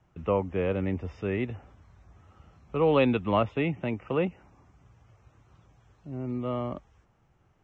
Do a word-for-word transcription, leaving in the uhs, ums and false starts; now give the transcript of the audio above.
the dog dead and into seed. But all ended nicely, thankfully. And uh,